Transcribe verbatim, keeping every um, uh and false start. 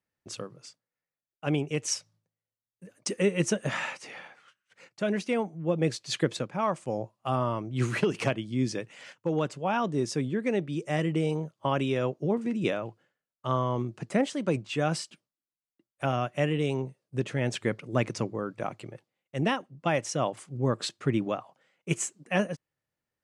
service. I mean, it's it's a, to understand what makes Descript so powerful. Um, you really got to use it. But what's wild is, so you're going to be editing audio or video, um, potentially by just uh, editing the transcript like it's a Word document, and that by itself works pretty well. It's